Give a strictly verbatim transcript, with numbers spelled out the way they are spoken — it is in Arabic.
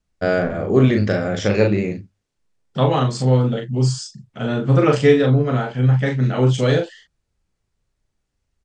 آه، قول لي انت شغال ايه؟ طبعا، بس هو اقول لك بص، انا الفتره الاخيره دي عموما خلينا احكي لك من اول شويه.